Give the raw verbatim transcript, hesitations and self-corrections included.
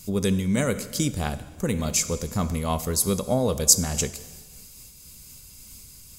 with a numeric keypad, pretty much what the company offers with all of its Magic.